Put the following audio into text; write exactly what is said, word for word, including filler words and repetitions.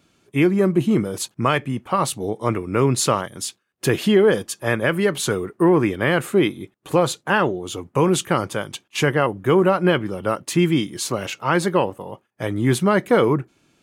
Alien behemoths might be possible under known science. To hear it and every episode early and ad-free, plus hours of bonus content, check out go dot nebula dot t v slash Isaac Arthur and use my code